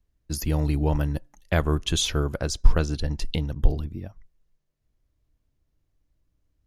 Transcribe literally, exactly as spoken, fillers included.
is the only woman ever to serve as president in Bolivia.